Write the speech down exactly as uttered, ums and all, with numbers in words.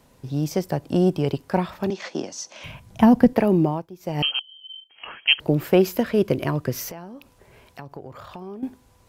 Jesus, dat U deur die krag van die Gees elke traumatiese kom vestig het in elke sel, elke orgaan,